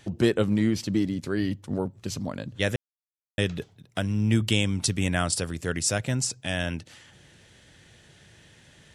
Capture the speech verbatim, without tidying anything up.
bit of news to be at E three, we're disappointed. Yeah, they had a new game to be announced every thirty seconds, and